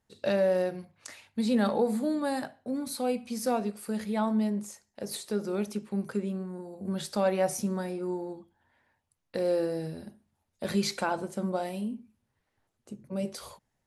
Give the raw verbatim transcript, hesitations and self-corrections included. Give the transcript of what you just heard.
ah, imagina, houve uma, um só episódio que foi realmente assustador, tipo um bocadinho, uma história assim meio ah, arriscada também, tipo meio terror.